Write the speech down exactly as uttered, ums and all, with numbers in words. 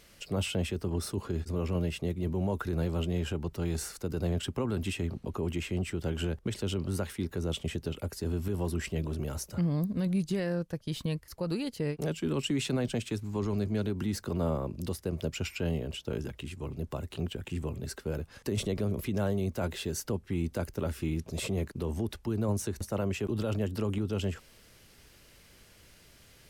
Na szczęście to był suchy, zmrożony śnieg, nie był mokry, najważniejsze, bo to jest wtedy największy problem. Dzisiaj około dziesięciu, także myślę, że za chwilkę zacznie się też akcja wywozu śniegu z miasta. Mhm. No gdzie taki śnieg składujecie? Znaczy, oczywiście najczęściej jest wywożony w miarę blisko na dostępne przestrzenie, czy to jest jakiś wolny parking, czy jakiś wolny skwer. Ten śnieg finalnie i tak się stopi, i tak trafi ten śnieg do wód płynących. Staramy się udrażniać drogi, udrażniać